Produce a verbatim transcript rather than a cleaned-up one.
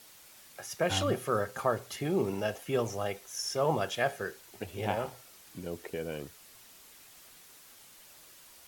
Especially um, for a cartoon that feels like so much effort, you yeah, know? No kidding.